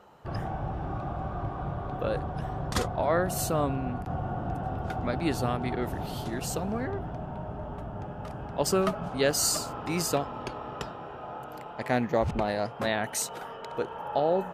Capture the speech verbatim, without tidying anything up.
But there are some... There might be a zombie over here somewhere. Also, yes, these zombies... I kind of dropped my, uh, my axe. But all